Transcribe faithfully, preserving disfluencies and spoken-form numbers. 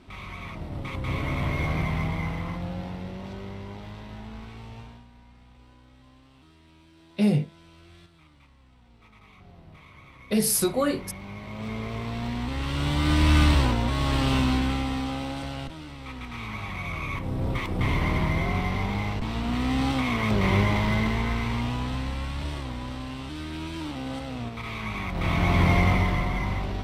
え、え、すごい。